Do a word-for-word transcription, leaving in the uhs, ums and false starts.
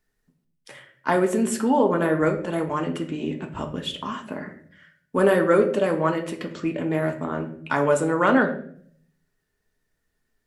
I was in school when I wrote that I wanted to be a published author. When I wrote that I wanted to complete a marathon, I wasn't a runner.